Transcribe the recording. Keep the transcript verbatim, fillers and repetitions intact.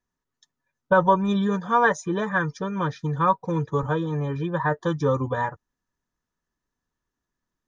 و با میلیون‌ها وسیله همچون ماشین‌ها، کنتورهای انرژی و حتی جارو برق.